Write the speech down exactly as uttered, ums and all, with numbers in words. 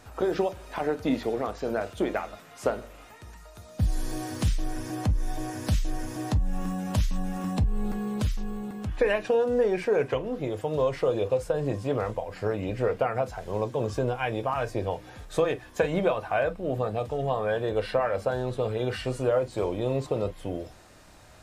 可以说它是地球上现在最大的三。这台车的内饰的整体风格设计和三系基本上保持一致，但是它采用了更新的 I D 八 的系统，所以在仪表台部分它更换为这个 十二点三英寸和一个 十四点九英寸的组